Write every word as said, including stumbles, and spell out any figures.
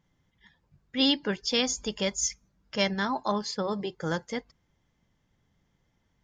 Pre-purchased tickets can now also be collected.